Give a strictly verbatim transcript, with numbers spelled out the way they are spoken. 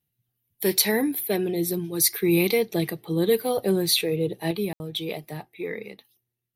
The term feminism was created like a political illustrated ideology at that period.